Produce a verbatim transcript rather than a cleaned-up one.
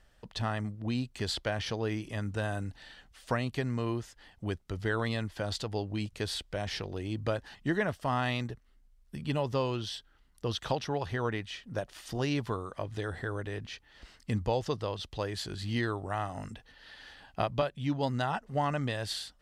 time week especially, and then Frankenmuth with Bavarian Festival Week especially. But you're going to find, you know, those those cultural heritage, that flavor of their heritage in both of those places year round. Uh, but you will not want to miss